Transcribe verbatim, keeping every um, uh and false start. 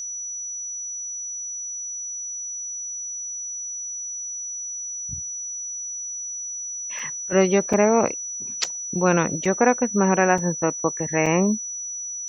Pero yo creo, bueno, yo creo que es mejor el ascensor porque rehén.